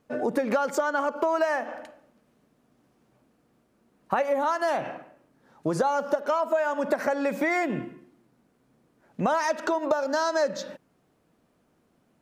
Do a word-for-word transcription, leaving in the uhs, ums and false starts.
وتلقى لسانه هالطوله. هاي إهانة. وزارة الثقافة يا متخلفين، ما عندكم برنامج